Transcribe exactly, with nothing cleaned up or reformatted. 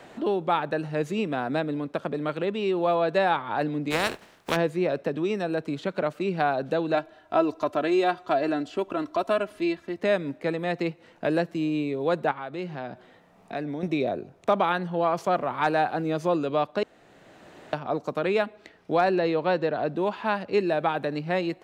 بعد الهزيمة أمام المنتخب المغربي ووداع المونديال، وهذه التدوينة التي شكر فيها الدولة القطرية قائلا شكرا قطر في ختام كلماته التي ودع بها المونديال. طبعا هو أصر على أن يظل باقي القطرية وألا يغادر الدوحة إلا بعد نهاية